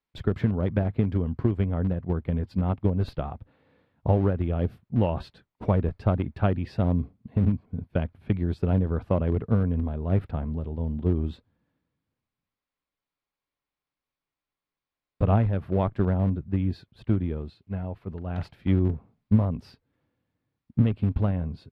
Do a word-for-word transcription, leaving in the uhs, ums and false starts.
subscription right back into improving our network, and it's not going to stop. Already I've lost quite a tidy, tidy sum, in fact, figures that I never thought I would earn in my lifetime, let alone lose. But I have walked around these studios now for the last few months, making plans,